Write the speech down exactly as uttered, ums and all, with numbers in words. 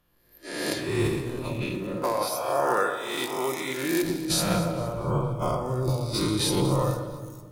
Our evil is our power to restore.